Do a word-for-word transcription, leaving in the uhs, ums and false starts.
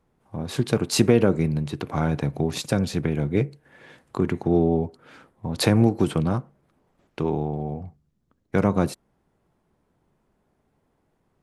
어, 실제로 지배력이 있는지도 봐야 되고, 시장 지배력이. 그리고 어, 재무 구조나 또 여러 가지